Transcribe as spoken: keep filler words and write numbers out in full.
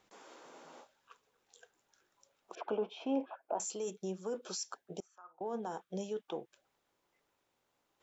включи последний выпуск бесогона на ютуб